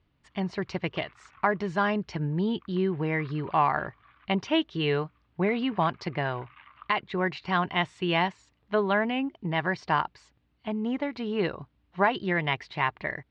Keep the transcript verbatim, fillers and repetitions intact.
and certificates are designed to meet you where you are and take you where you want to go. At Georgetown S C S, the learning never stops, and neither do you. Write your next chapter.